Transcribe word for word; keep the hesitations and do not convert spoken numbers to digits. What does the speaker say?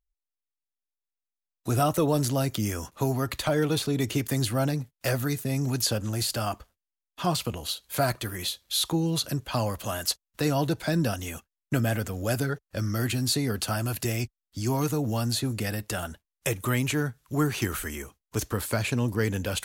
Without the ones like you, who work tirelessly to keep things running, everything would suddenly stop. Hospitals, factories, schools, and power plants, they all depend on you. No matter the weather, emergency, or time of day, you're the ones who get it done. At Grainger, we're here for you with professional-grade industrial